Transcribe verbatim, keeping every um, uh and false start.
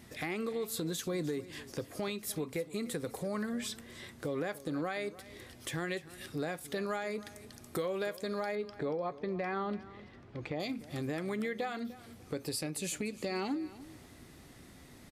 angled, so this way the, the points will get into the corners. Go left and right, turn it left and right, go left and right, go up and down, okay? And then when you're done, put the sensor sweep down,